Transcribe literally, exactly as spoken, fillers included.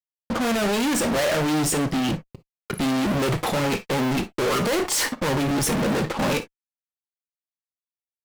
point are we using, right? Are we using the, the midpoint in the orbit, or are we using the midpoint